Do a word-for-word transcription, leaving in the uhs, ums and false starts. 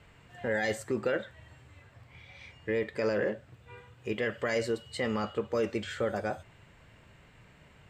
Rice cooker red কালারের, এটার price হচ্ছে মাত্র পঁয়ত্রিশশো টাকা।